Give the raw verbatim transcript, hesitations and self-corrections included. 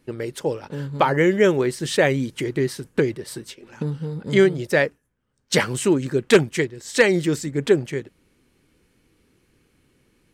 没错啦、嗯、把人认为是善意绝对是对的事情啦、嗯嗯、因为你在讲述一个正确的善意，就是一个正确的